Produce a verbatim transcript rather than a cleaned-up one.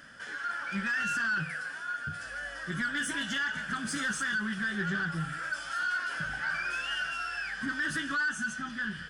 You guys, uh, if you're missing a jacket, come see us later. We've got your jacket. If you're missing glasses, come get it.